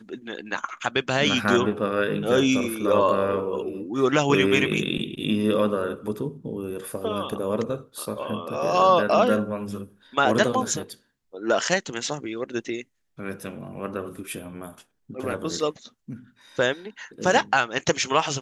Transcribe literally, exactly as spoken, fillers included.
إن حبيبها إن يجي. حاببها يجي على طرف اي لها بقى آه، وي... ويقول لها will you marry me. ويقعد على ركبته ويرفع لها كده آه وردة، صح انت كده، آه ده, ده آه المنظر. ما ده وردة ولا المنظر. خاتم؟ لا خاتم يا صاحبي، وردة ايه؟ خاتم، وردة ما بتجيبش همها، انت هبل. بالظبط. فاهمني. فلا انت مش ملاحظ